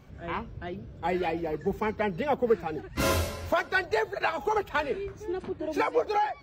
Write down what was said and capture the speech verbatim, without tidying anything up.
Ai ai ai ai bo fantan dinga ko betani. Fantan de fla ko betani. Sina putro. Sina putro.